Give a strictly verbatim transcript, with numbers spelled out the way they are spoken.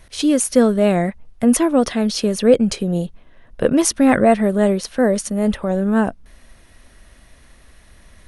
She is still there, and several times she has written to me, but Miss Brant read her letters first and then tore them up.